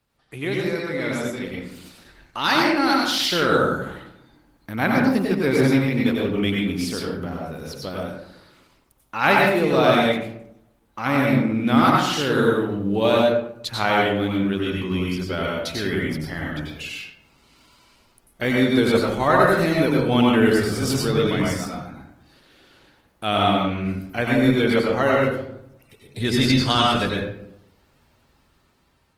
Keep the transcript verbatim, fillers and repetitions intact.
Here's the other thing I was thinking. I'm not sure, and I don't think that there's anything that would make me certain about this, but I feel like I am not sure what Tywin really believes about Tyrion's parentage. I think there's a part of him that wonders, is this really my son? Um, I think that there's a part of... Is he confident